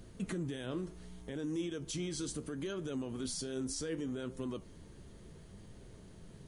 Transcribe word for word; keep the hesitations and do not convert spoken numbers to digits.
condemned and in need of Jesus to forgive them of their sins, saving them from the